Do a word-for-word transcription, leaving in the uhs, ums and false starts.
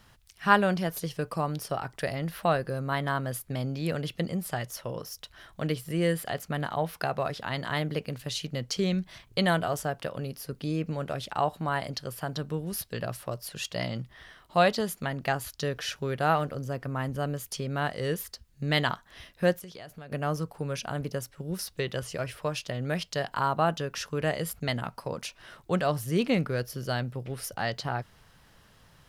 Hallo und herzlich willkommen zur aktuellen Folge. Mein Name ist Mandy und ich bin Insights-Host. Und ich sehe es als meine Aufgabe, euch einen Einblick in verschiedene Themen inner- und außerhalb der Uni zu geben und euch auch mal interessante Berufsbilder vorzustellen. Heute ist mein Gast Dirk Schröder und unser gemeinsames Thema ist Männer. Hört sich erstmal genauso komisch an wie das Berufsbild, das ich euch vorstellen möchte, aber Dirk Schröder ist Männercoach. Und auch Segeln gehört zu seinem Berufsalltag.